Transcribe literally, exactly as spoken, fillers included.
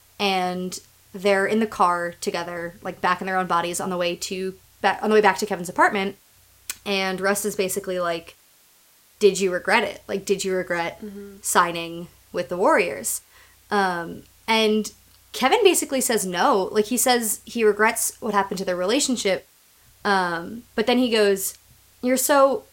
and they're in the car together, like back in their own bodies on the way to back on the way back to Kevin's apartment. And Russ is basically like, did you regret it? Like, did you regret mm-hmm. signing with the Warriors? Um, and Kevin basically says no. Like, he says he regrets what happened to their relationship. Um, but then he goes, you're so